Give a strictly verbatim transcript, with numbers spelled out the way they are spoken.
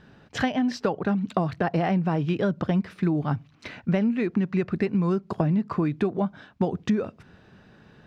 Træerne står der, og der er en varieret brinkflora. Vandløbene bliver på den måde grønne korridorer, hvor dyr